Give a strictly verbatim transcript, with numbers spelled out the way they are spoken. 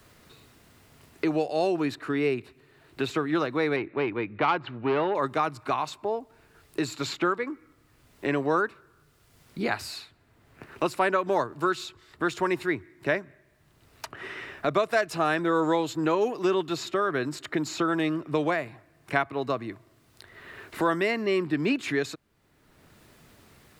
It will always create disturbing. You're like, wait, wait, wait, wait. God's will or God's gospel is disturbing in a word? Yes. Let's find out more. Verse, verse twenty-three, okay? About that time, there arose no little disturbance concerning the way, capital W. For a man named Demetrius,